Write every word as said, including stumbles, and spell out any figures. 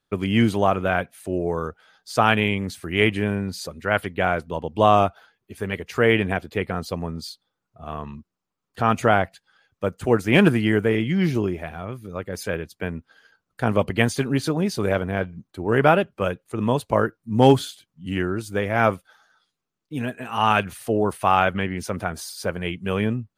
really use a lot of that for signings, free agents, undrafted guys, blah, blah, blah. If they make a trade and have to take on someone's um, contract. But towards the end of the year, they usually have, like I said, it's been kind of up against it recently, so they haven't had to worry about it. But for the most part, most years they have, you know, an odd four, five, maybe sometimes seven, eight million